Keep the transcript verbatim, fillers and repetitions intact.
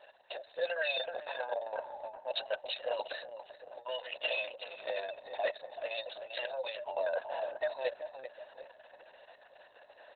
considering uh, the tilt movie takes and I think generally are,